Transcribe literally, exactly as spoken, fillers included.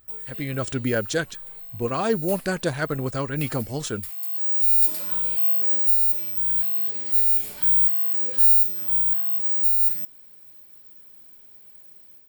happy enough to be abject, but I want that to happen without any compulsion.